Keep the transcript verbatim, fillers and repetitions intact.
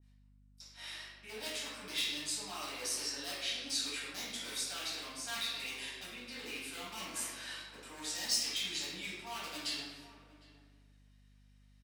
The Electoral Commission in Somalia says elections, which were meant to have started on Saturday, have been delayed for a month. The process to choose a new parliament